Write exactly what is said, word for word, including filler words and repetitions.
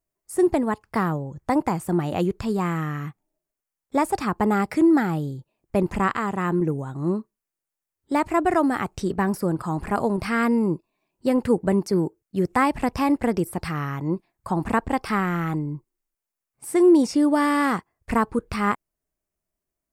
ซึ่งเป็นวัดเก่าตั้งแต่สมัยอยุธยาและสถาปนาขึ้นใหม่เป็นพระอารามหลวงและพระบรมอัฐิบางส่วนของพระองค์ท่านยังถูกบรรจุอยู่ใต้พระแท่นประดิษฐานของพระประธานซึ่งมีชื่อว่าพระพุทธ